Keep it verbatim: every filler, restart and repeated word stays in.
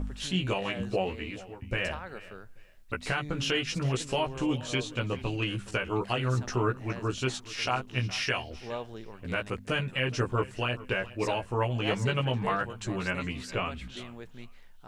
seagoing qualities were bad, but compensation was thought to exist in the belief that her iron turret would resist shot and shell, and that the thin edge of her flat deck would offer only a minimum mark to an enemy's guns.